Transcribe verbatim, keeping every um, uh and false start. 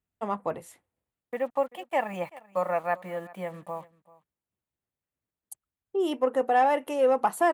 Nomás por ese. Pero ¿por qué querrías que corra rápido el tiempo? Y porque para ver qué va a pasar.